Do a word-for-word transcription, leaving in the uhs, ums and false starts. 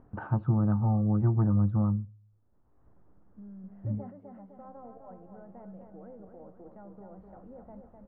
他做，然后我就不怎么做了。嗯，之前之前还刷到过一个在美国一个博主叫做小叶在。